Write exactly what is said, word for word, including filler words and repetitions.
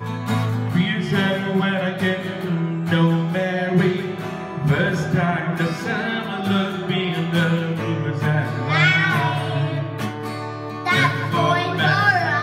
Feels like when I get to know Mary. First time the summer looked me in the room was at